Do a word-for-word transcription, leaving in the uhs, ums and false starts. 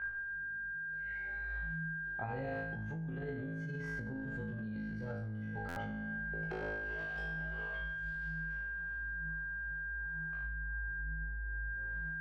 Ale w ogóle nic z tego powodu nie jest, zaraz wam pokażę.